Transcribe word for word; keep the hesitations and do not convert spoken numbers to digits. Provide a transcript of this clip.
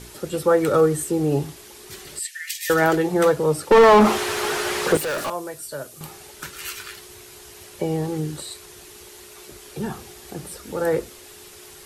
which is why you always see me screeching around in here like a little squirrel, because they're all mixed up. And yeah, that's what I